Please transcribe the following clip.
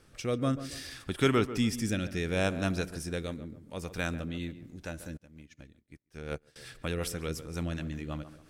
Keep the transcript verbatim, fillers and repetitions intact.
kapcsolatban, hogy körülbelül tíz-tizenöt éve nemzetközileg az a trend, ami után szerintem mi is megyünk itt Magyarországról, ez, ez majdnem mindig